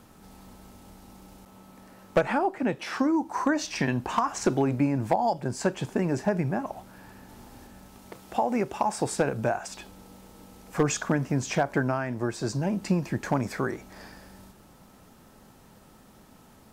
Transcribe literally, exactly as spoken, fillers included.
But how can a true Christian possibly be involved in such a thing as heavy metal? Paul the Apostle said it best. First Corinthians chapter nine, verses nineteen through twenty-three.